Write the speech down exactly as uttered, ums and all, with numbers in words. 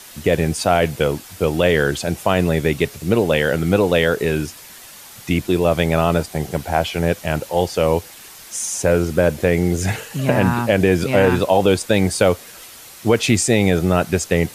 get inside the, the layers. And finally, they get to the middle layer. And the middle layer is deeply loving and honest and compassionate, and also says bad things yeah. and, and is, yeah. is all those things. So what she's seeing is not disdain